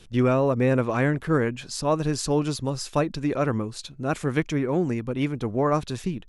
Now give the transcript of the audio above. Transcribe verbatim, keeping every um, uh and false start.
Buell, a man of iron courage, saw that his soldiers must fight to the uttermost, not for victory only but even to ward off defeat,